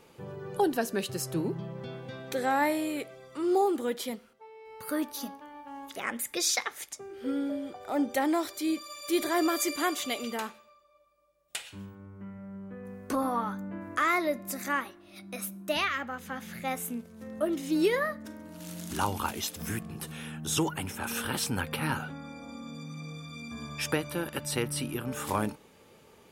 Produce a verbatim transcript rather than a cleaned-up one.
Und was möchtest du? Drei Mohnbrötchen. Brötchen. Wir haben's geschafft. Hm, und dann noch die, die drei Marzipanschnecken da. Boah, alle drei. Ist der aber verfressen. Und wir? Laura ist wütend. So ein verfressener Kerl. Später erzählt sie ihren Freunden,